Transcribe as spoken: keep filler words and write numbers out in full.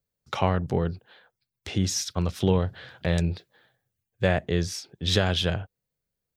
cardboard piece on the floor, and that is Jaja.